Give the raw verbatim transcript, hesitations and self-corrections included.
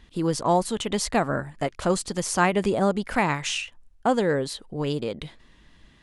He was also to discover that close to the site of the Elbe crash, others waited.